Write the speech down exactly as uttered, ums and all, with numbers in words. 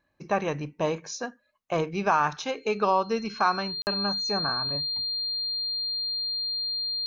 La pubblicitaria di Pécs è vivace e gode di fama internazionale.